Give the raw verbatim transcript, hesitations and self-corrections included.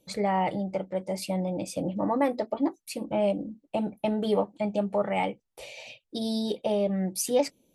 la interpretación en ese mismo momento, pues no, en, en vivo, en tiempo real. Y eh, si es